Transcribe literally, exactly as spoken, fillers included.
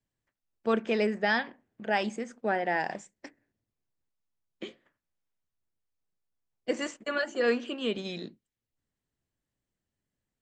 Porque les dan raíces cuadradas. Eso es demasiado ingenieril.